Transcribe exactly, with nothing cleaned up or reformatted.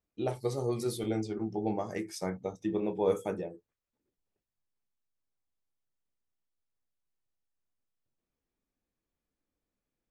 las cosas dulces suelen ser un poco más exactas, tipo no podés fallar.